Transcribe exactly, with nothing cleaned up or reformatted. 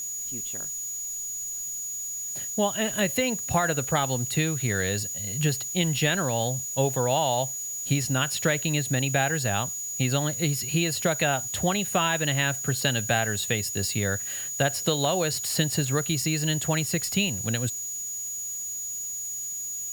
future. Well, I think part of the problem, too, here is just in general, overall, he's not striking as many batters out. He's only he's, he has struck out twenty-five point five percent of batters faced this year. That's the lowest since his rookie season in twenty sixteen, when it was